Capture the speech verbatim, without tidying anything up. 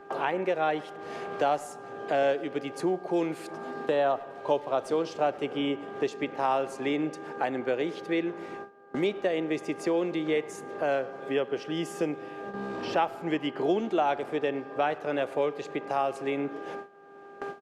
eingereicht, das äh, über die Zukunft der Kooperationsstrategie des Spitals Lindt einen Bericht will. Mit der Investition, die jetzt äh, wir beschließen, schaffen wir die Grundlage für den weiteren Erfolg des Spitals Lindt.